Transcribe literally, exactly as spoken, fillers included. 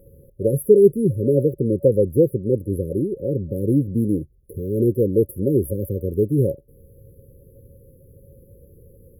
Restaurant کی ہمہ وقت متوجہ خدمت گزاری اور باریک بینی کھانے کے لطف میں اضافہ کر دیتی ہے۔